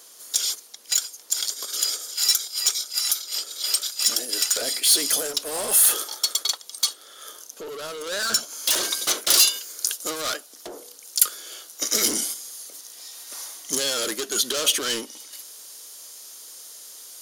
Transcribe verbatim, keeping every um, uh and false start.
Just back your C-clamp off, pull it out of there. All right. Now to get this dust ring